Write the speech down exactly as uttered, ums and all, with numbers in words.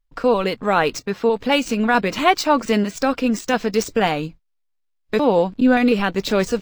Call it right before placing rabbit hedgehogs in the stocking stuffer display. Before, you only had the choice of